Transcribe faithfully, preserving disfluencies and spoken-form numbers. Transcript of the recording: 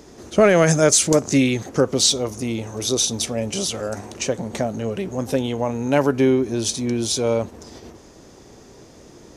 So anyway, that's what the purpose of the resistance ranges are, checking continuity. One thing you want to never do is use uh,